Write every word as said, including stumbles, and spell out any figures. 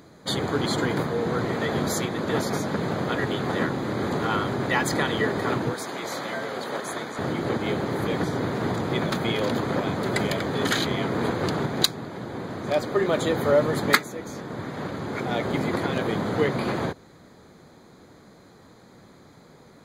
Actually pretty straightforward, and then you'll see the discs underneath there. Um, that's kind of your kind of worst case scenario as far as things that you could be able to fix in the field uh, if you have a disc jam. So that's pretty much it for Everest Basics. Uh, gives you kind of a quick